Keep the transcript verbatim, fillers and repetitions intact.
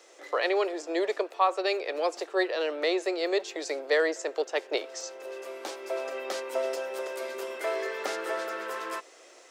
For anyone who's new to compositing and wants to create an amazing image using very simple techniques.